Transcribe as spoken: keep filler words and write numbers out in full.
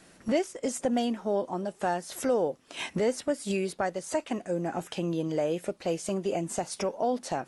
This is the main hall on the first floor. This was used by the second owner of King Yin Lei for placing the ancestral altar.